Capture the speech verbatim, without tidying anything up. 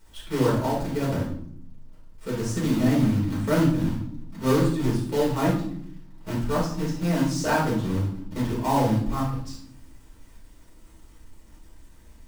Obscure altogether, for the city man in front of him rose to his full height and thrust his hands savagely into all his pockets.